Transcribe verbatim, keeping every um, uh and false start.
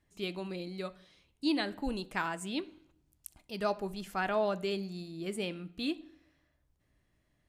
Spiego meglio. In alcuni casi, e dopo vi farò degli esempi,